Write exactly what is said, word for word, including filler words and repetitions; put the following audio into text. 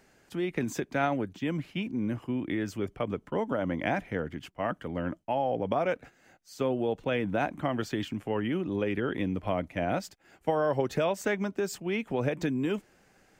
This week and sit down with Jim Heaton, who is with public programming at Heritage Park, to learn all about it. So we'll play that conversation for you later in the podcast. For our hotel segment this week, we'll head to New